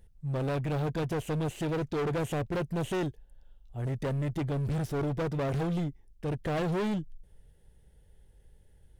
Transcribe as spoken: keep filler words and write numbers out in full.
मला ग्राहकाच्या समस्येवर तोडगा सापडत नसेल आणि त्यांनी ती गंभीर स्वरूपात वाढवली तर काय होईल?